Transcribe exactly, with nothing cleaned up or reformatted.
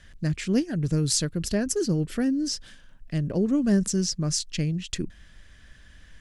Naturally, under those circumstances, old friends and old romances must change too.